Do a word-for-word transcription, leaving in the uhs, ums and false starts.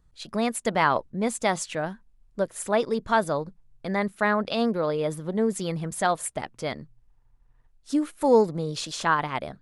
She glanced about, missed Estra, looked slightly puzzled, and then frowned angrily as the Venusian himself stepped in. "You fooled me," she shot at him.